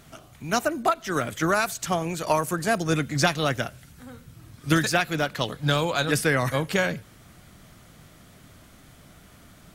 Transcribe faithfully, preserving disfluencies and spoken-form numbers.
Nothing but giraffes. Giraffes' tongues are, for example, they look exactly like that. They're exactly that color. No, I don't. Yes, they are. Okay.